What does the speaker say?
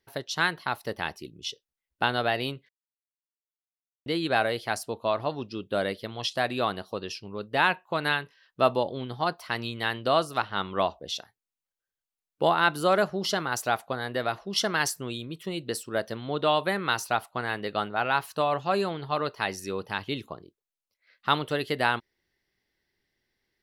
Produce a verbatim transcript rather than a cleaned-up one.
چند هفته تعطیل میشه. بنابراین ایده‌ای برای کسب و کارها وجود داره که مشتریان خودشون رو درک کنن و با اونها طنین انداز و همراه بشن. با ابزار هوش مصرف کننده و هوش مصنوعی میتونید به صورت مداوم مصرف کنندگان و رفتارهای اونها رو تجزیه و تحلیل کنید. همونطوری که در